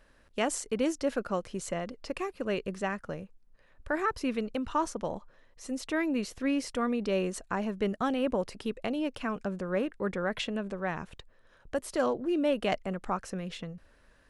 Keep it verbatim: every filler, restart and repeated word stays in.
Yes, it is difficult, he said, to calculate exactly. Perhaps even impossible, since during these three stormy days I have been unable to keep any account of the rate or direction of the raft. But still, we may get an approximation.